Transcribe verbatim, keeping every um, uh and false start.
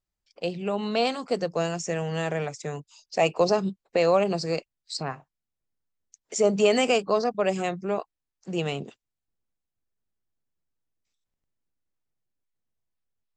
Es lo menos que te pueden hacer en una relación. O sea, hay cosas peores, no sé qué. O sea, se entiende que hay cosas, por ejemplo, dime, dime.